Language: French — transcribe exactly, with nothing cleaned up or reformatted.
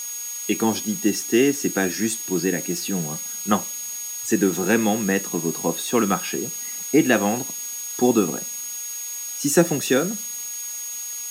Et quand je dis tester, c'est pas juste poser la question, hein. Non, c'est de vraiment mettre votre offre sur le marché et de la vendre pour de vrai. Si ça fonctionne,